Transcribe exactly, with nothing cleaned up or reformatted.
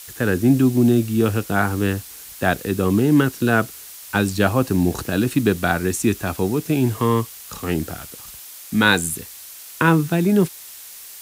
بهتر از این دو گونه گیاه قهوه در ادامه مطلب از جهات مختلفی به بررسی تفاوت اینها خواهیم پرداخت. مزه. اولین و